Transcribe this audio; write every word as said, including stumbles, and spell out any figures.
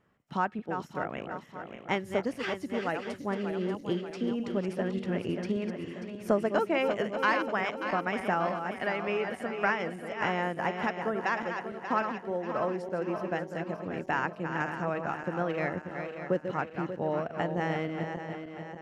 pod people was throwing. And so this had to be like twenty eighteen, twenty seventeen, twenty eighteen. So I was like, okay, I went by myself and I made some friends and I kept going back. Like, pod people would always throw these events and I kept going back, and that's how I got familiar with pod people. And then